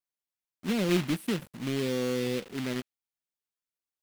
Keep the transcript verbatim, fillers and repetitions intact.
Non, oui, bien sûr, mais euh, on a